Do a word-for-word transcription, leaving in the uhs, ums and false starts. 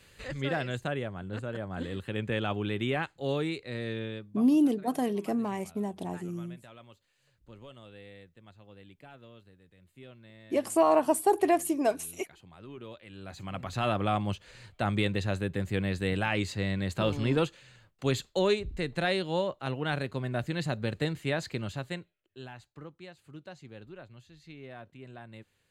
ميرا no estaría mal, no estaría mal. El gerente de la bulería. Hoy eh, مين البطل اللي كان مع ياسمين عبد العزيز؟ Pues bueno, de temas algo delicados, de detenciones. يا خسارة خسرت نفسي بنفسي. El caso Maduro. La semana pasada hablábamos también de esas detenciones del ICE en Estados mm. Unidos. Pues hoy te traigo algunas recomendaciones, advertencias que nos hacen las propias frutas y verduras. No sé si a ti en la nevera